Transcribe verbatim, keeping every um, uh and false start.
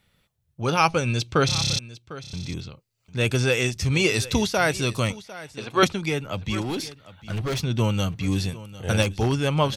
what happened in this person, this person abuser? Like, cause it, to me, it's two sides to the coin. There's the person who getting abused and the person who doing the abusing, and like both of them have